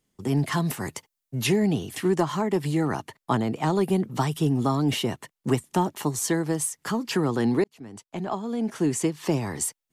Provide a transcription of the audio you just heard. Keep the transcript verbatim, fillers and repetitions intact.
In comfort, journey through the heart of Europe on an elegant Viking longship with thoughtful service, cultural enrichment, and all-inclusive fares.